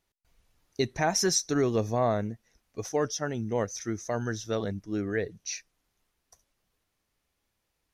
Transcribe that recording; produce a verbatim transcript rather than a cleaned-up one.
It passes through Lavon before turning north through Farmersville and Blue Ridge.